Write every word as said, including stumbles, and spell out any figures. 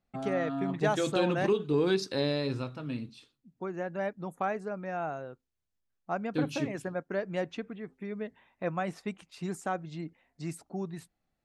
que é Ah, filme de porque eu tô ação, indo né? pro dois. É, exatamente. Pois é, não, é- não faz a minha, a minha Teu tipo. preferência, né? Minha, pre- minha tipo de filme é mais fictício, sabe? De, de escudo,